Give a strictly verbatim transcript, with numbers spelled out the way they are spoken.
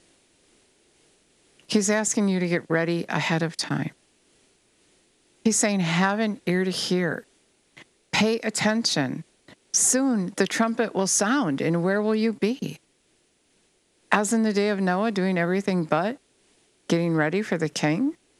He's asking you to get ready ahead of time. He's saying, have an ear to hear. Pay attention. Soon the trumpet will sound, and where will you be? As in the day of Noah, doing everything but getting ready for the king?